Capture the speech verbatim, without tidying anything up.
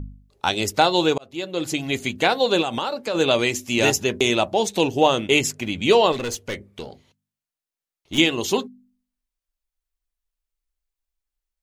han estado debatiendo el significado de la marca de la bestia desde que el apóstol Juan escribió al respecto. Y en los últimos